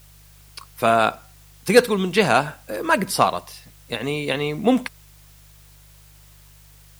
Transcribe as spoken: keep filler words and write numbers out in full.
فتقدر تقول من جهة ما قد صارت يعني يعني ممكن